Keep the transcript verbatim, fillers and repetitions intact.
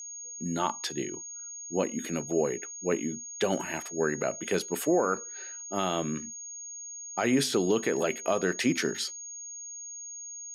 not to do, what you can avoid, what you don't have to worry about. Because before, um, I used to look at like other teachers